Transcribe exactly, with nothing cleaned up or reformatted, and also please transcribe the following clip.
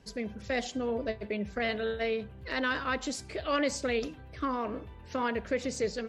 It's been professional, they've been friendly, and I, I just honestly can't find a criticism.